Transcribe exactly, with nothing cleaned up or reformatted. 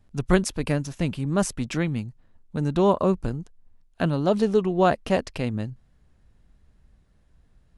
The prince began to think he must be dreaming when the door opened and a lovely little white cat came in.